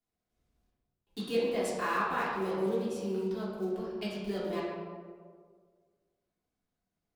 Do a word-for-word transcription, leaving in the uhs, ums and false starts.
Igennem deres arbejde med at undervise i mindre grupper er de blevet opmærksomme